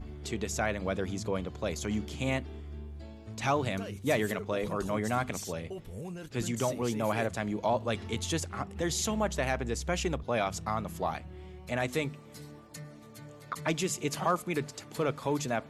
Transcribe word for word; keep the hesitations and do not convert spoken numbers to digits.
to deciding whether he's going to play. So you can't tell him, yeah, you're gonna play, or no, you're not gonna play, because you don't really know ahead of time. You all like it's just there's so much that happens, especially in the playoffs, on the fly. And I think I just it's hard for me to, to put a coach in that